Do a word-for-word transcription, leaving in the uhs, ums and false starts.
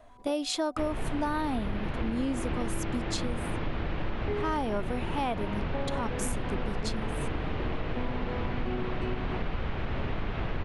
They shall go flying with musical speeches, high overhead in the tops of the beaches.